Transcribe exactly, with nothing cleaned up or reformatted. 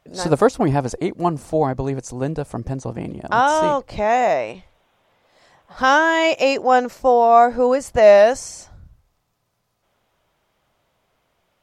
So the first one we have is eight one four. I believe it's Linda from Pennsylvania. Let's okay. See. Hi, eight one four. Who is this?